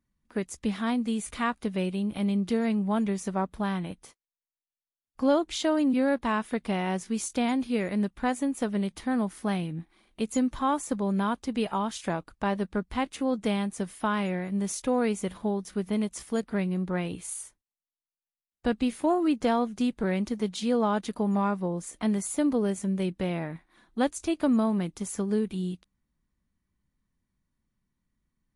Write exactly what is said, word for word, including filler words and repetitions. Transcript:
secrets behind these captivating and enduring wonders of our planet. Globe showing Europe, Africa. As we stand here in the presence of an eternal flame, it's impossible not to be awestruck by the perpetual dance of fire and the stories it holds within its flickering embrace. But before we delve deeper into the geological marvels and the symbolism they bear, let's take a moment to salute each